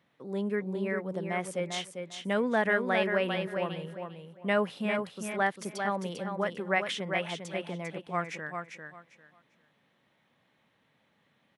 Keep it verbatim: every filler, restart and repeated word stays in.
lingered near with a message. No letter lay waiting for me. No hint was left to tell me in what direction they had taken their departure.